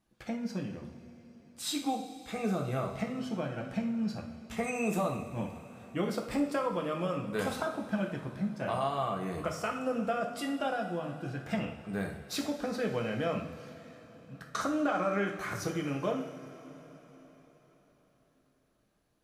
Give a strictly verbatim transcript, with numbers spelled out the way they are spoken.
팽선이라고. 치국 팽선이요? 팽수가 아니라 팽선. 팽선. 어. 여기서 팽자가 뭐냐면 네. 토사구 팽할 때 그 팽자예요. 아, 예. 그러니까 삶는다, 찐다라고 하는 뜻의 팽. 네. 치국 팽선이 뭐냐면 큰 나라를 다스리는 건